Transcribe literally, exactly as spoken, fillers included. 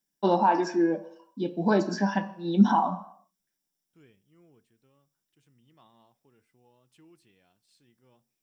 做的话，就是也不会就是很迷茫。对，因为我觉得就是迷茫啊，或者说纠结啊，是一个